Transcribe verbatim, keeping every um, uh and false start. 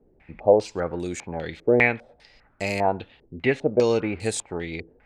in post-revolutionary France, and Disability History